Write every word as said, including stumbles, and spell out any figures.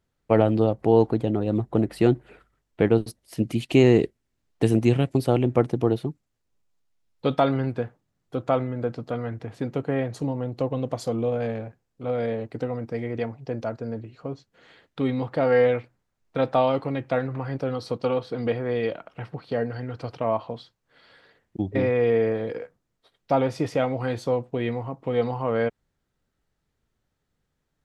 parando de a poco, ya no había más conexión, pero ¿sentís que te sentís responsable en parte por eso? Totalmente, totalmente, totalmente. Siento que en su momento cuando pasó lo de, lo de que te comenté que queríamos intentar tener hijos, tuvimos que haber tratado de conectarnos más entre nosotros en vez de refugiarnos en nuestros trabajos. Ujú. Eh, Tal vez si hacíamos eso, pudimos, podíamos haber